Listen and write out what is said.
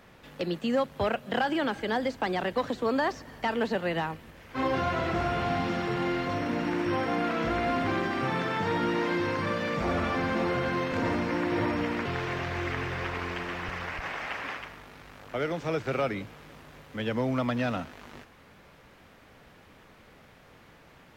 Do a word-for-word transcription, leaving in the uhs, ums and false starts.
Emitido por Radio Nacional de España. Recoge sus ondas Carlos Herrera. Javier González Ferrari me llamó una mañana